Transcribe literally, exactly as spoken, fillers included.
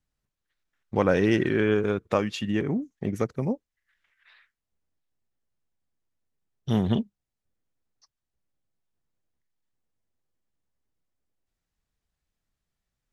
Voilà, et tu as étudié où exactement? Mhm.